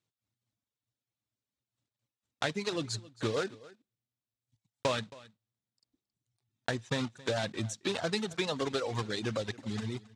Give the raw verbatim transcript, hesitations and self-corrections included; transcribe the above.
I think it looks good, but I think that it's being, I think it's being a little bit overrated by the community.